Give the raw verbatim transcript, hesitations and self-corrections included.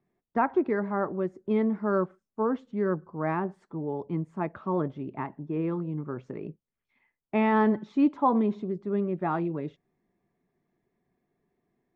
Doctor Gerhardt was in her first year of grad school in psychology at Yale University. And she told me she was doing evaluation